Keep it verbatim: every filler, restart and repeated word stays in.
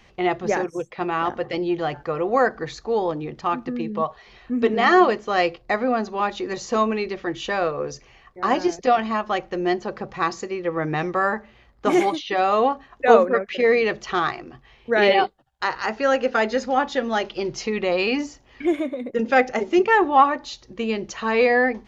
an episode yes. would come out, yeah. but then you'd like go to work or school and you'd talk mm-hmm. to people. Mm-hmm. But now it's like everyone's watching. There's so many different shows. Yeah. I just don't have like the mental capacity to remember the whole show no, over no, a period no. of time. Right. You know, I, I feel like if I just watch them like in two days, in fact, I think I watched the entire